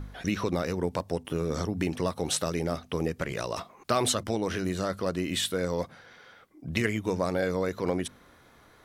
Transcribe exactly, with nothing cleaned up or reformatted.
Východná Európa pod hrubým tlakom Stalina to neprijala. Tam sa položili základy istého dirigovaného ekonomického